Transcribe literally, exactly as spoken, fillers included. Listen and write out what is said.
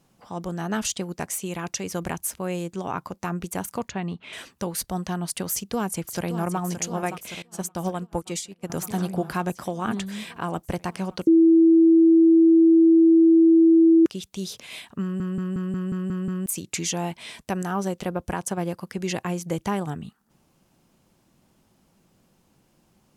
alebo na návštevu, tak si radšej zobrať svoje jedlo, ako tam byť zaskočený tou spontánnosťou situácie, v ktorej situácie, normálny ktorej človek ktorej sa z toho len poteší, keď dostane ku káve koláč, mm. ale pre takéhoto tých mm, čiže tam naozaj treba pracovať ako keby, že aj s detailami.